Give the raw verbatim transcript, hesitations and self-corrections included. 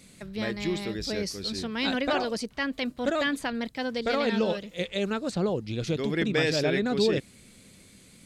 Avviene, ma è giusto che questo, sia così. Insomma, io eh, non ricordo però, così tanta importanza però, al mercato degli però allenatori. Però è, è una cosa logica, cioè dovrebbe tu prima essere cioè, l'allenatore così.